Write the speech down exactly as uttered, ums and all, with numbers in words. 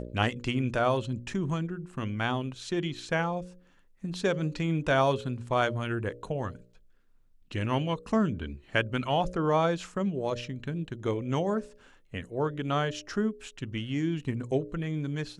nineteen thousand two hundred from Mound City South, and seventeen thousand five hundred at Corinth. General McClernand had been authorized from Washington to go north and organize troops to be used in opening the Miss